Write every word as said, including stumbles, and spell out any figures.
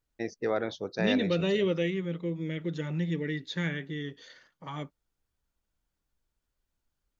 इसके बारे में सोचा है नहीं या नहीं, नहीं बताइए सोचा? बताइए, मेरे को मेरे को जानने की बड़ी इच्छा है कि आप।